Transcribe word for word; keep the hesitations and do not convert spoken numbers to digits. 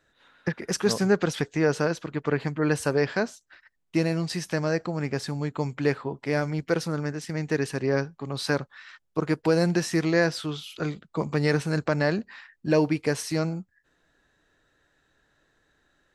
Es, que- es cuestión No, de perspectiva, ¿sabes? Porque, por ejemplo, las abejas tienen un sistema de comunicación muy complejo que a mí personalmente sí me interesaría conocer, porque pueden decirle a sus al- compañeros en el panel la ubicación